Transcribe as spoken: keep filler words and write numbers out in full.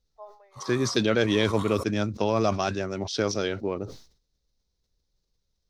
Sí, señores viejos, pero tenían toda la magia, demasiado sabían jugar.